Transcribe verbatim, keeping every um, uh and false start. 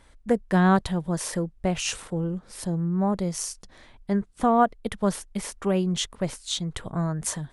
The garter was so bashful, so modest, and thought it was a strange question to answer.